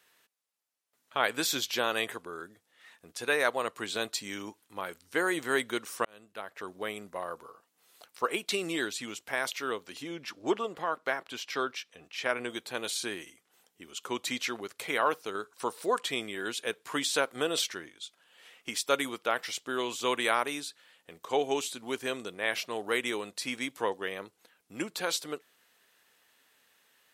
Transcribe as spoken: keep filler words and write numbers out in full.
Hi, this is John Ankerberg, and today I want to present to you my very, very good friend, Doctor Wayne Barber. For eighteen years, he was pastor of the huge Woodland Park Baptist Church in Chattanooga, Tennessee. He was co-teacher with Kay Arthur for fourteen years at Precept Ministries. He studied with Doctor Spiros Zodhiates and co-hosted with him the national radio and T V program New Testament.